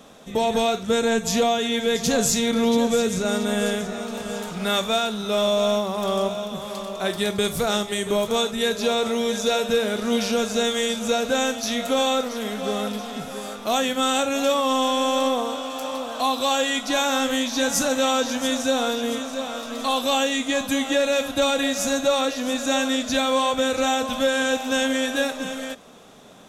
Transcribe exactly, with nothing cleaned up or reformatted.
بابات بره جایی به کسی رو بزنه، نه والله اگه بفهمی بابات یه جا رو زده، روشو زمین زدن چی کار میکنی؟ آی مردم، آقایی که همیشه صداش میزنی، آقایی که تو گرفتاری صداش میزنی جواب رد بهت نمیده.